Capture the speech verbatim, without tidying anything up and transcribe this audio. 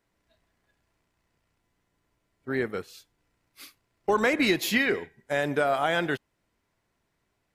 Three of us. Or maybe it's you, and uh, I understand.